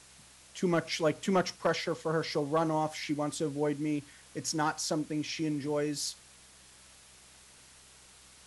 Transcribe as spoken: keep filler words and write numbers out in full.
too much, like too much pressure for her. She'll run off. She wants to avoid me. It's not something she enjoys.